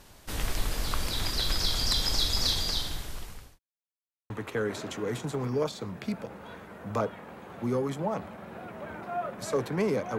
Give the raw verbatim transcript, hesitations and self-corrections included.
Precarious situations, and we lost some people, but we always won. So to me, I